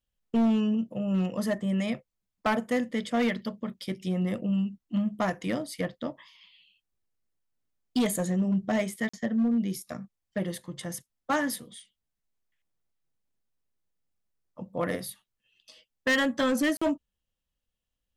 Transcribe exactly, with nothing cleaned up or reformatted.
un, un- o sea, tiene parte del techo abierto porque tiene un, un patio, ¿cierto? Y estás en un país tercermundista, pero escuchas pasos, o por eso. Pero entonces un